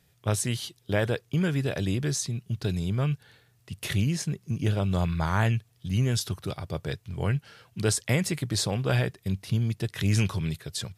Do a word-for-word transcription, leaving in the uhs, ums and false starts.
Was ich leider immer wieder erlebe, sind Unternehmen, die Krisen in ihrer normalen Linienstruktur abarbeiten wollen und als einzige Besonderheit ein Team mit der Krisenkommunikation